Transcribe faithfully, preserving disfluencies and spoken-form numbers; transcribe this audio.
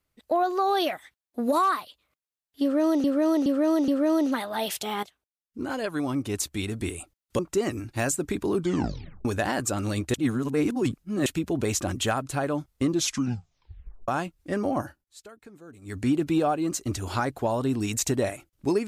or a lawyer. Why? You ruined, you ruined, you ruined, you ruined my life, Dad. Not everyone gets B two B. LinkedIn has the people who do. With ads on LinkedIn, you really able to reach people based on job title, industry, buy, and more. Start converting your B two B audience into high-quality leads today. We'll even